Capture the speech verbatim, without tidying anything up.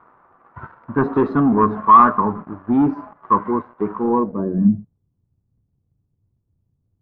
The station was part of Zee's proposed takeover by Renfe.